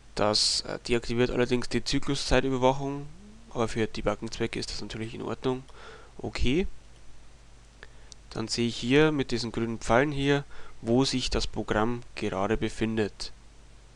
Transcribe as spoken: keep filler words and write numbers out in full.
Das äh, deaktiviert allerdings die Zykluszeitüberwachung, aber für Debugging-Zwecke ist das natürlich in Ordnung. Okay. Dann sehe ich hier mit diesen grünen Pfeilen hier, wo sich das Programm gerade befindet.